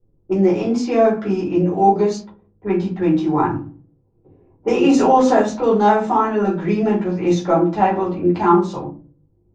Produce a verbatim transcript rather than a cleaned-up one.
in the N C O P in August twenty twenty-one. There is also still no final agreement with Eskom tabled in Council.